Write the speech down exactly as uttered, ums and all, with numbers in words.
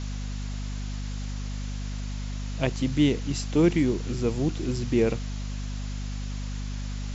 а тебе историю зовут сбер